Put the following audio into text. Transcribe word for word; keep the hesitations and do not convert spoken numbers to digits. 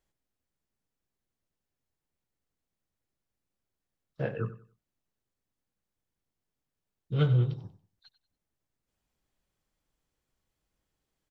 É, eu- Uhum.